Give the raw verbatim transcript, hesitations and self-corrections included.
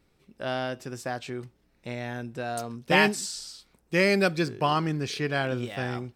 uh, to the statue, and um, that's they, they end up just bombing the shit out of the yeah. thing.